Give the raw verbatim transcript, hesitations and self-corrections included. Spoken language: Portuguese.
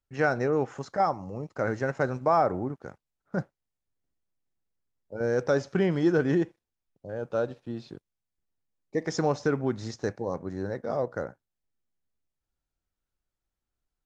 Rio de Janeiro ofusca muito, cara. Rio de Janeiro faz muito barulho, cara. É, tá espremido ali. É, tá difícil. O que é que esse mosteiro budista aí? Pô, budista é legal, cara.